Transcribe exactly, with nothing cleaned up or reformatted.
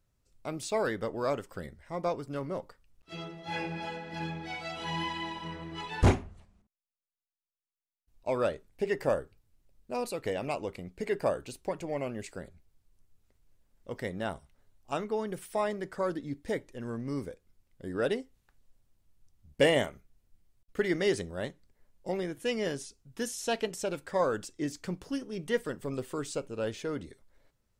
I'm sorry, but we're out of cream. How about with no milk? Alright, pick a card. No, it's okay, I'm not looking. Pick a card, just point to one on your screen. Okay, now, I'm going to find the card that you picked and remove it. Are you ready? Bam! Pretty amazing, right? Only the thing is, this second set of cards is completely different from the first set that I showed you.